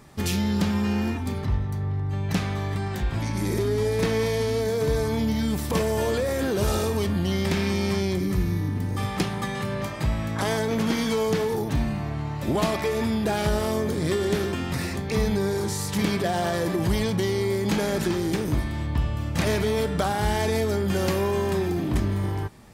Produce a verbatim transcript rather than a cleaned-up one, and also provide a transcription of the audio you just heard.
Walking down the hill in the street light will be nothing. Everybody will know